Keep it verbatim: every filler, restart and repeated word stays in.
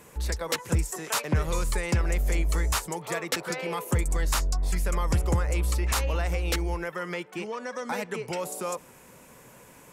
Check, I replace it. In the hood saying I'm they favorite. Smoke Jaddy the cookie, my fragrance. She said my wrist going ape shit. All I hating, you won't never make it. You won't never make I had to boss up.